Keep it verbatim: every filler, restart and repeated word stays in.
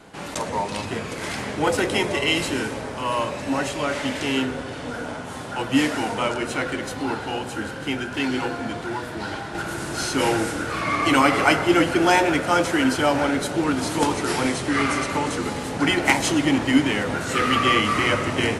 No problem. Okay. Once I came to Asia, uh, martial arts became a vehicle by which I could explore cultures. It became the thing that opened the door for me. So, you know, I, I, you know, you can land in a country and you say, I want to explore this culture, I want to experience this culture, but what are you actually going to do there every day, day after day?